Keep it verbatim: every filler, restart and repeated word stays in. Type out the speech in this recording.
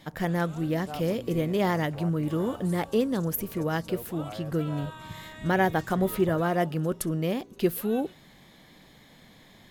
akana ngui yake ĩrĩa nĩ ya rangi mũirũ na ĩna mũcibi wa kĩbuu ngingo-inĩ. Marathaka mũbira wa rangi mũtune, kĩbuu